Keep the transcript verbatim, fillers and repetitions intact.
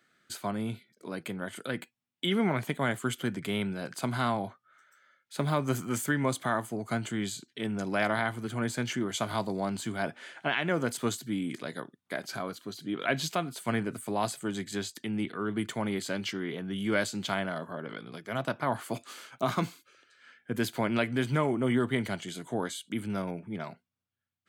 It's funny, like in retro, like even when I think when I first played the game, that somehow, somehow the the three most powerful countries in the latter half of the twentieth century were somehow the ones who had. I know that's supposed to be like a, that's how it's supposed to be, but I just thought it's funny that the philosophers exist in the early twentieth century, and the U S and China are part of it. They're like they're not that powerful um, at this point. And like there's no no European countries, of course, even though you know